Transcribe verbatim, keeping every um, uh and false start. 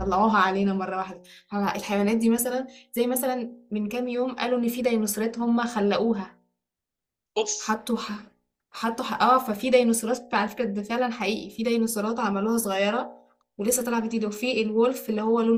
طلعوها علينا مرة واحدة. ها- الحيوانات دي مثلا، زي مثلا من كام يوم قالوا ان في ديناصورات هم خلقوها. اوف. حطوا ح... حطوا ح... اه ففي ديناصورات على فكرة، ده فعلا حقيقي، في ديناصورات عملوها صغيرة ولسه طالعة جديدة. وفي الولف اللي هو لونه